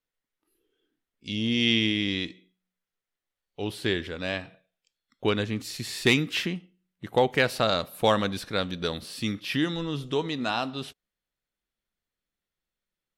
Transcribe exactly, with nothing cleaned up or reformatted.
E, ou seja, né, quando a gente se sente, e qual que é essa forma de escravidão? Sentirmos-nos dominados